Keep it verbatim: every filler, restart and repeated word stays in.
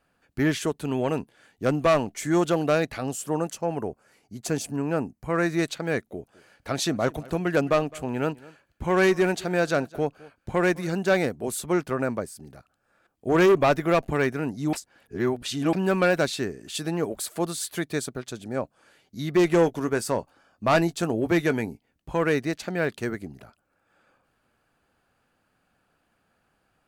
빌 쇼튼 의원은 연방 주요 정당의 당수로는 처음으로 이천십육 년 퍼레이드에 참여했고 당시 말콤 텀블 연방 총리는 퍼레이드에는 참여하지 않고 퍼레이드 현장의 모습을 드러낸 바 있습니다. 올해의 마디그라 퍼레이드는 일곱 년 만에 다시 시드니 옥스포드 스트리트에서 펼쳐지며 이백여 그룹에서 만 이천오백여 명이 퍼레이드에 참여할 계획입니다.